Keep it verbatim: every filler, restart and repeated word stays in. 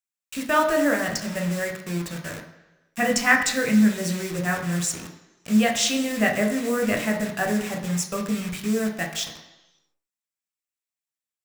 She felt that her aunt had been very cruel to her, had attacked her in her misery without mercy, and yet she knew that every word that had been uttered had been spoken in pure affection.